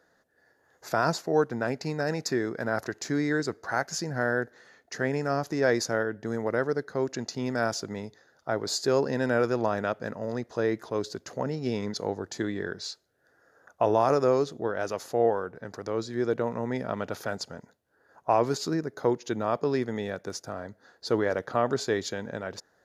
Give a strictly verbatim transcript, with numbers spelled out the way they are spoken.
Fast forward to nineteen ninety-two, and after two years of practicing hard, training off the ice hard, doing whatever the coach and team asked of me, I was still in and out of the lineup and only played close to twenty games over two years. A lot of those were as a forward, and for those of you that don't know me, I'm a defenseman. Obviously, the coach did not believe in me at this time, so we had a conversation, and I